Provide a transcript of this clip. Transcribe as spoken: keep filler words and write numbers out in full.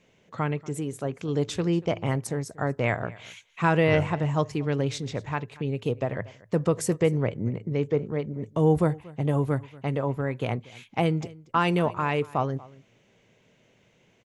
chronic disease. Like literally the answers are there. How to have a healthy relationship, how to communicate better. The books have been written. They've been written over and over and over again. And I know I fall in